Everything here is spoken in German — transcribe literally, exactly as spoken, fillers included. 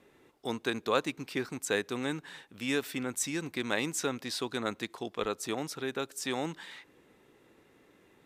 und den dortigen Kirchenzeitungen. Wir finanzieren gemeinsam die sogenannte Kooperationsredaktion.